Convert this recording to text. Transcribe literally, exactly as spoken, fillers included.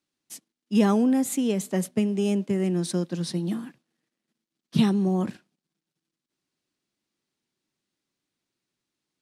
Y aún así estás pendiente de nosotros, Señor. ¡Qué amor!